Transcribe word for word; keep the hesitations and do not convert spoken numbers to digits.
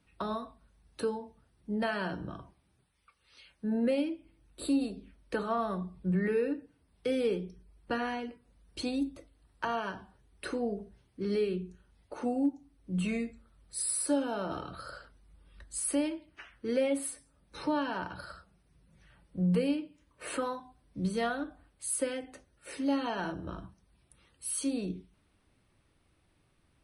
en ton âme. Mais qui tremble et palpite à tous les coups du sort. C'est l'espoir. Défends bien cette flamme. Si